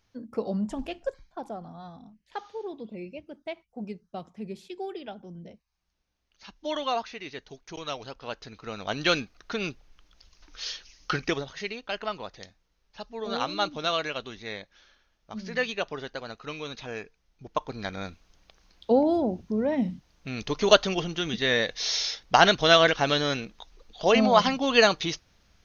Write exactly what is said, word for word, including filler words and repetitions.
그 엄청 깨끗하잖아. 삿포로도 되게 깨끗해? 거기 막 되게 시골이라던데. 삿포로가 확실히 이제 도쿄나 오사카 같은 그런 완전 큰 그런 때보다 확실히 깔끔한 것 같아. 삿포로는 오, 암만 번화가를 가도 이제 막 음. 쓰레기가 버려졌다거나 그런 거는 잘 못 봤거든 나는. 오, 그래? 음, 도쿄 같은 곳은 좀 이제 많은 번화가를 가면은 거의 뭐 어, 한국이랑 비슷